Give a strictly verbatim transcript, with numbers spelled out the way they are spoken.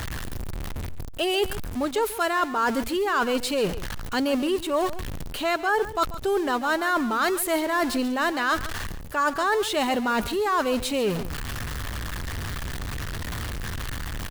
એક મુઝફ્ફરાબાદથી આવે છે અને બીજો ખૈબર પખ્તુનવાના માનસેહરા જિલ્લાના કાગાન શહેરમાંથી આવે છે.